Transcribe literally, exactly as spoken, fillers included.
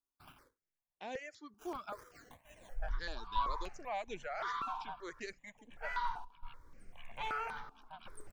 Aí eu fui, pô, a... é, dela do outro lado já, tipo,